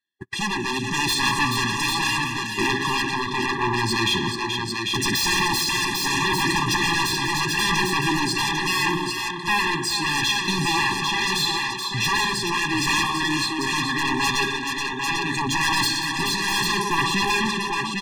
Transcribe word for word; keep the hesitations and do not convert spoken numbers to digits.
Repeatedly based off of the democratic organizations. It's exciting stuff. Significant journalists have volunteered for these forward slash E V F calls. Join us in one of these offerings. We think you're going to love it. Technical journalists. Listen also for Q and A.